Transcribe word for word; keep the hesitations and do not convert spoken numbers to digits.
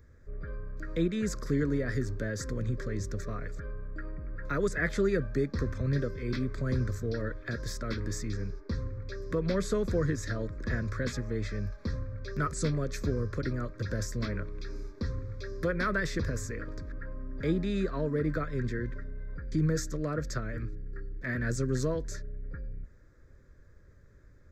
A D is clearly at his best when he plays the five. I was actually a big proponent of A D playing the four at the start of the season, but more so for his health and preservation, not so much for putting out the best lineup. But now that ship has sailed. A D already got injured, he missed a lot of time, and as a result,